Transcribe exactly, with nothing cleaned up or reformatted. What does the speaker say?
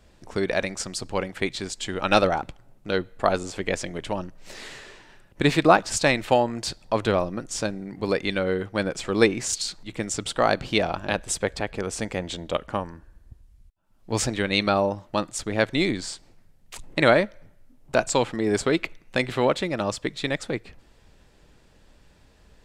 include adding some supporting features to another app. No prizes for guessing which one. But if you'd like to stay informed of developments, and we'll let you know when it's released, you can subscribe here at the spectacular sync engine dot com. We'll send you an email once we have news. Anyway, that's all from me this week. Thank you for watching, and I'll speak to you next week.